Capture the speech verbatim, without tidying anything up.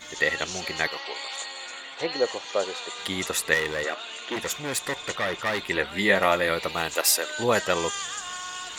ja tehdä munkin näkökulmasta. Henkilökohtaisesti kiitos teille ja kiitos myös totta kai kaikille vieraille, joita mä en tässä luetellut.